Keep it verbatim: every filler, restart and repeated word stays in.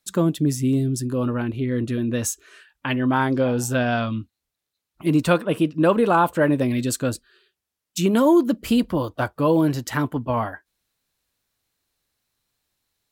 going to museums and going around here and doing this. And your man goes, um, and he took, like, he nobody laughed or anything. And he just goes, do you know the people that go into Temple Bar